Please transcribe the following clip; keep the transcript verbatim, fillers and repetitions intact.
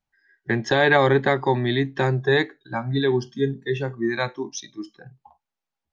Pentsaera horretako militanteek langile guztien kexak bideratu zituzten.